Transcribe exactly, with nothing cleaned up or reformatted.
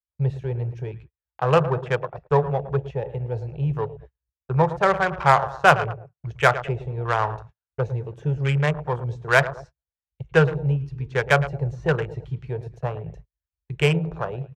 mystery and intrigue. I love Witcher, but I don't want Witcher in Resident Evil. The most terrifying part of seven was Jack chasing you around. Resident Evil two's remake was Mister X. It doesn't need to be gigantic and silly to keep you entertained. The gameplay